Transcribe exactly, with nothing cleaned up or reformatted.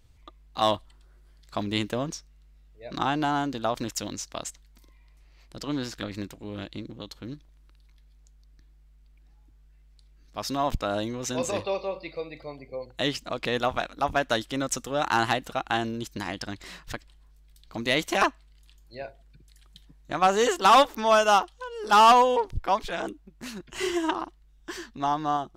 Oh. Kommen die hinter uns? Ja. Nein, nein, nein, die laufen nicht zu uns. Passt. Da drüben ist es, glaube ich, eine Truhe. Irgendwo da drüben. Pass nur auf, da irgendwo sind oh, sie. Doch, doch, doch, die kommen, die kommen, die kommen. Echt? Okay, lauf, lauf weiter. Ich gehe nur zur Truhe. Ein Heiltrank, ein, nicht ein Heiltrank. Fuck. Kommt die echt her? Ja. Ja, was ist? Laufen, Alter! Lauf! Komm schon! Ja. Mama.